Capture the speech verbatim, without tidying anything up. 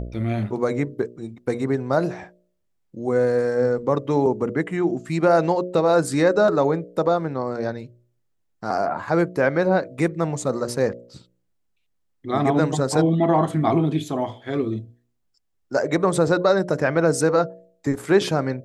تمام. وبجيب بجيب الملح، وبرضو باربيكيو. وفي بقى نقطة بقى زيادة، لو انت بقى من يعني حابب تعملها جبنة مثلثات. لا انا اول الجبنة مره اول المثلثات، مره اعرف المعلومه دي بصراحه، حلوه دي. لا جبنة مثلثات بقى انت هتعملها ازاي بقى؟ تفرشها من